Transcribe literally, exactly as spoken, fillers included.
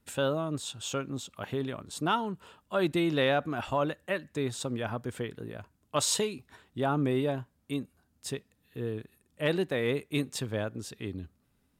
Faderens, Søndens og Helligåndens navn, og i det I lærer dem at holde alt det, som jeg har befalet jer. Og se, jeg er med jer ind til øh, alle dage ind til verdens ende.